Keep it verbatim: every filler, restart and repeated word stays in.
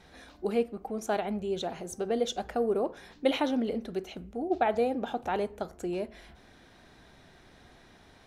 وهيك بكون صار عندي جاهز. ببلش أكوره بالحجم اللي انتو بتحبوه وبعدين بحط عليه التغطية.